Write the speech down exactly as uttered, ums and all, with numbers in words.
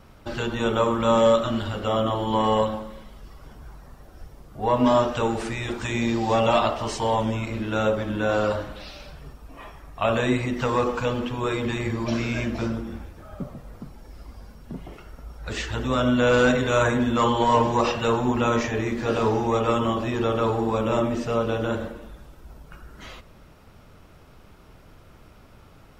نهتدي لولا أن هدانا الله وما توفيقي ولا اعتصامي إلا بالله عليه توكلت وإليه أنيب أشهد أن لا إله إلا الله وحده لا شريك له ولا نظير له ولا مثال له